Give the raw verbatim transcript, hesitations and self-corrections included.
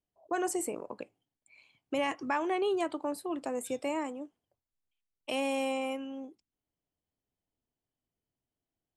Bueno, sí, sí, ok. Mira, va una niña a tu consulta de siete años. em,